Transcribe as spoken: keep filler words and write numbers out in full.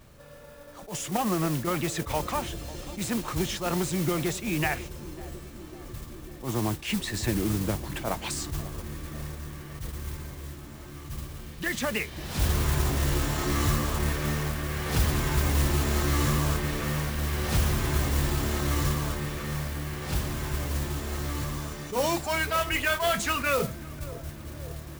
Osmanlı'nın gölgesi kalkar, bizim kılıçlarımızın gölgesi iner. O zaman kimse seni ölümden kurtaramaz. Geç hadi! Doğu koyundan bir gemi açıldı.